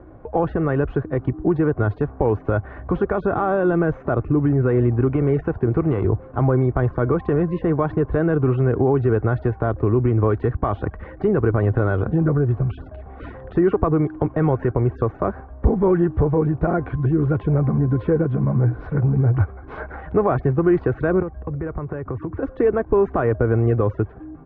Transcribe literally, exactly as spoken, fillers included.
osiem najlepszych ekip U dziewiętnaście w Polsce. Koszykarze A L M S Start Lublin zajęli drugie miejsce w tym turnieju, a moim i Państwa gościem jest dzisiaj właśnie trener drużyny U dziewiętnaście Startu Lublin Wojciech Paszek. Dzień dobry, panie trenerze. Dzień dobry, witam wszystkich. Czy już opadły emocje po mistrzostwach? Powoli, powoli tak. Już zaczyna do mnie docierać, że mamy srebrny medal. No właśnie, zdobyliście srebro. Odbiera pan to jako sukces, czy jednak pozostaje pewien niedosyt?